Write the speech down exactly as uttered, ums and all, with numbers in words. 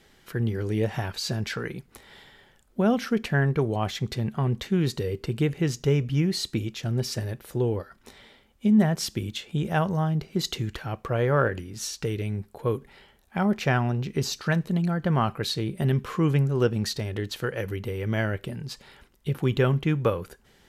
for nearly a half-century. Welch returned to Washington on Tuesday to give his debut speech on the Senate floor. In that speech, he outlined his two top priorities, stating, quote, "Our challenge is strengthening our democracy and improving the living standards for everyday Americans. If we don't do both,